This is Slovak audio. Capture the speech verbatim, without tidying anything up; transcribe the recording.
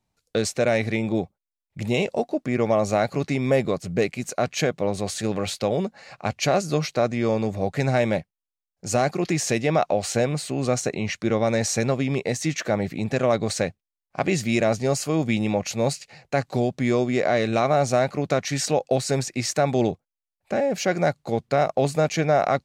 Österreichringu. K nej okupíroval zákruty Megoc, Bekic a Chapel zo Silverstone a časť zo štadiónu v Hockenheime. Zákruty sedem a osem sú zase inšpirované senovými esičkami v Interlagose. Aby zvýraznil svoju výnimočnosť, tak kópiou je aj ľavá zákruta číslo osem z Istanbulu. Tá je však na kota označená ako